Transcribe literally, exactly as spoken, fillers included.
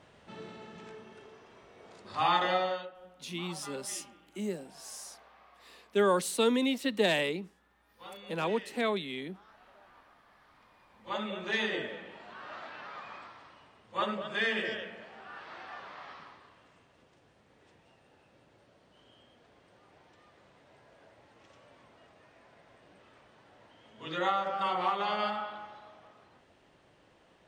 Jesus is. There are so many today, and I will tell you, Vande, Vande. Gujarat na wala,